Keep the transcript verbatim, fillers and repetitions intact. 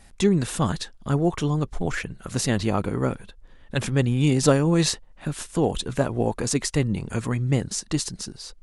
During the fight, I walked along a portion of the Santiago Road, and for many years I always have thought of that walk as extending over immense distances.